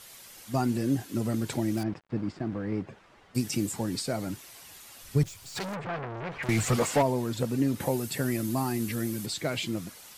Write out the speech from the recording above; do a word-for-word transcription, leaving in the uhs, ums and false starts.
London, November twenty-ninth to December eighth, eighteen forty-seven, which signified a victory for the followers of the new proletarian line during the discussion of